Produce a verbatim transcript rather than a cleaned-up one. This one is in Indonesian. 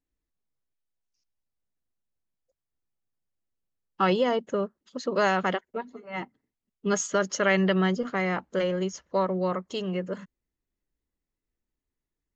Oh iya itu, aku suka kadang-kadang kayak nge-search random aja kayak playlist for working gitu.